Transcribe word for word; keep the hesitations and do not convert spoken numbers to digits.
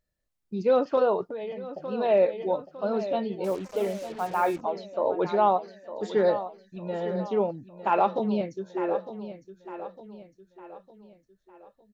你这个说的我特别认同，因为我朋友圈里也有一些人喜欢打羽毛球，我知道就是你们这种打到后面就是打到后面就是打到后面就是打到后面就是打到后面。